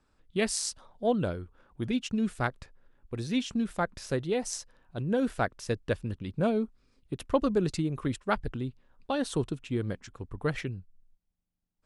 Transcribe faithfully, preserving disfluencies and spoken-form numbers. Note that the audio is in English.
Yes or no with each new fact, but as each new fact said yes and no fact said definitely no, its probability increased rapidly by a sort of geometrical progression.